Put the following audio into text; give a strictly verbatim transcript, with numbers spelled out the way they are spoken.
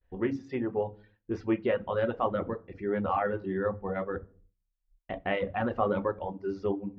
will reach the Senior Bowl this weekend on N F L Network. If you're in Ireland or Europe, wherever, uh, N F L Network on D A Z N